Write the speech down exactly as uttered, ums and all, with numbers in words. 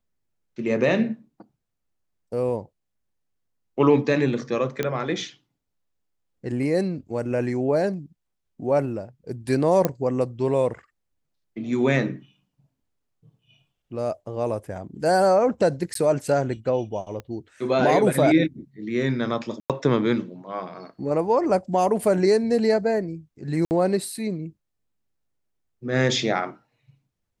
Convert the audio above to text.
في اليابان. اه. قولهم تاني الاختيارات كده معلش. الين ولا اليوان ولا الدينار ولا الدولار؟ اليوان. لا غلط يا عم، ده أنا قلت اديك سؤال سهل تجاوبه على طول. يبقى يبقى معروفة. الين الين انا اتلخبطت ما بينهم اه. ما انا بقول لك معروفة، الين الياباني، اليوان الصيني. ماشي يا عم.